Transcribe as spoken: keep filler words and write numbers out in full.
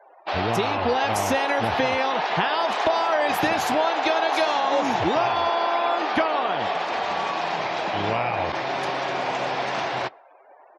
Wow. Deep left center field. How far is this one going to go? Long gone. Wow.